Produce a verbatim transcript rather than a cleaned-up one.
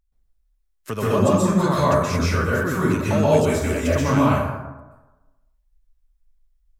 For the, For the ones who work hard to ensure their crew can always go the extra mile.